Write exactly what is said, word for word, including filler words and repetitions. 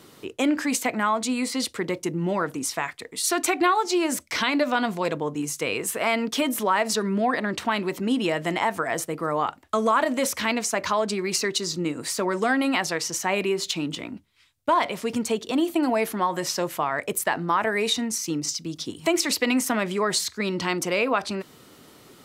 The increased technology usage predicted more of these factors. So technology is kind of unavoidable these days, and kids' lives are more intertwined with media than ever as they grow up. A lot of this kind of psychology research is new, so we're learning as our society is changing. But if we can take anything away from all this so far, it's that moderation seems to be key. Thanks for spending some of your screen time today watching the